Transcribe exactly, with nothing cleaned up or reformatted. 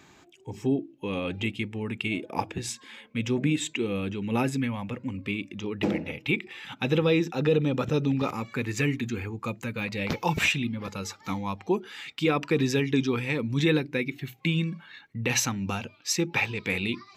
वो जेके बोर्ड के ऑफिस में जो भी जो मुलाजिम है वहाँ पर उन पे जो डिपेंड है, ठीक। अदरवाइज़ अगर मैं बता दूंगा आपका रिज़ल्ट जो है वो कब तक आ जाएगा, ऑफिशियली मैं बता सकता हूँ आपको कि आपका रिज़ल्ट जो है मुझे लगता है कि फिफ्टीन दिसंबर से पहले पहले